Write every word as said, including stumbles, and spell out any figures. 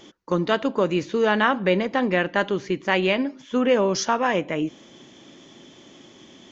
Kontatuko dizudana benetan gertatu zitzaien zure osaba eta izeba.